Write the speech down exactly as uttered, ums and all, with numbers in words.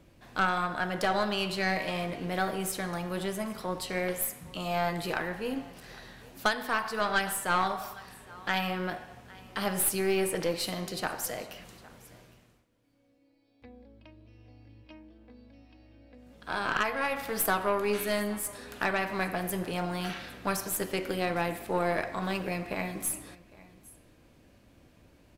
Um, I'm a double major in Middle Eastern languages and cultures and geography. Fun fact about myself, I am I have a serious addiction to chapstick. Uh, I ride for several reasons. I ride for my friends and family. More specifically, I ride for all my grandparents.